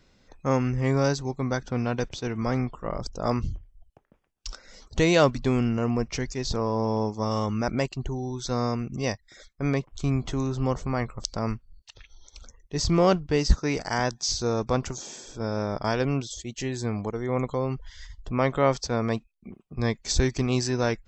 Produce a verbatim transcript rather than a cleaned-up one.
Um, hey guys, welcome back to another episode of Minecraft. Um, today I'll be doing another trick of um, map making tools. Um, yeah, map making tools mod for Minecraft. Um, this mod basically adds a bunch of uh, items, features, and whatever you want to call them to Minecraft to make like so you can easily like